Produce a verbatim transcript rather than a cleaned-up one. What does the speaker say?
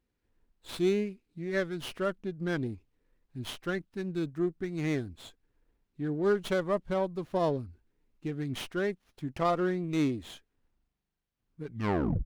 See, you have instructed many, and strengthened the drooping hands. Your words have upheld the fallen, giving strength to tottering knees. But no,